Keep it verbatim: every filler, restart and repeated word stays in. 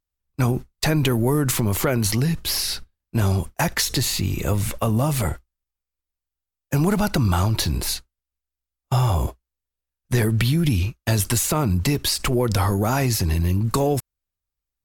no tender word from a friend's lips, no ecstasy of a lover. And what about the mountains? Oh, their beauty as the sun dips toward the horizon and engulfs.